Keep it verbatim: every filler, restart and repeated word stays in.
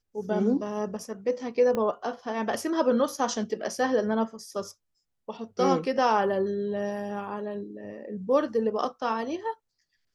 إمم. وبثبّتها كده باوقّفها يعني باقسمها بالنُص عشان تبقى سهلة إن أنا أفصّصها، واحطها إمم. كده على ال على ال الboard اللي باقطّع عليها،